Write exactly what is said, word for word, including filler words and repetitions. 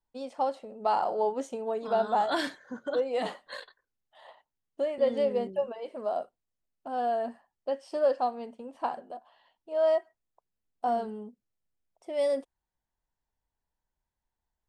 艺超群吧，我不行，我一般般，啊。所以所以在这边就嗯。没什么呃，在吃的上面挺惨的。因为，嗯。嗯，这边的